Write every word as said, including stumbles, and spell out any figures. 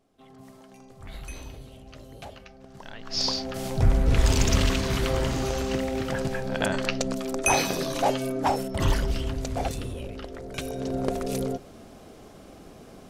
Nice. Uh.